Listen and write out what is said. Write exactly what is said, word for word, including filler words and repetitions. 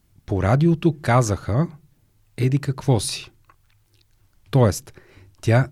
по радиото казаха еди какво си. Тоест, тя